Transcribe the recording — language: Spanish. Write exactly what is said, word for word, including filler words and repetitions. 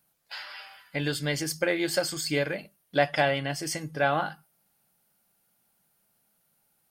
En los meses previos a su cierre, la cadena se centraba